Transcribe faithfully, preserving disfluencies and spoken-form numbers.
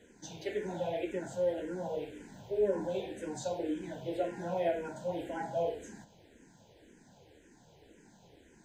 Typically, when I get there in Florida, normally or wait until somebody, you know, goes up. Normally, I run twenty-five boats.